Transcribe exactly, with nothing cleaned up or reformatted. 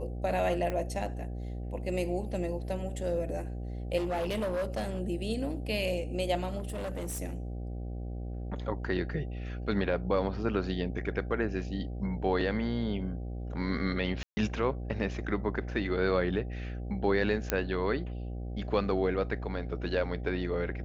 para bailar bachata, porque me gusta, me gusta mucho de verdad. El baile lo veo tan divino que me llama mucho la atención. Ok, ok. Pues mira, vamos a hacer lo siguiente. ¿Qué te parece si voy a mi... me infiltro en ese grupo que te digo de baile, voy al ensayo hoy y cuando vuelva te comento, te llamo y te digo a ver qué